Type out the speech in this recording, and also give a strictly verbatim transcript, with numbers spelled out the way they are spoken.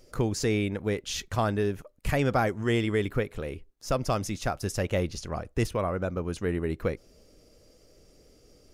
cool scene which kind of came about really, really quickly. Sometimes these chapters take ages to write. This one I remember was really, really quick.